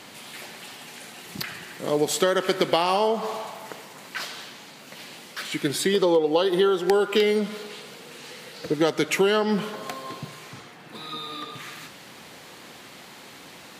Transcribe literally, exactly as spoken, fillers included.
Uh, we'll start up at the bow. As you can see, the little light here is working. We've got the trim.